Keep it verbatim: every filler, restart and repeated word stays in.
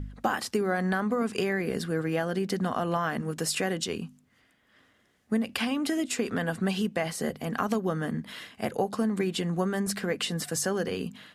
But there were a number of areas where reality did not align with the strategy. When it came to the treatment of Mihi Bassett and other women at Auckland Region Women's Corrections Facility,